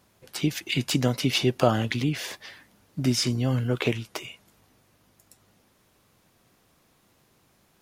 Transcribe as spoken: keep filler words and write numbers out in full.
L'objectif est identifié par un glyphe désignant une localité.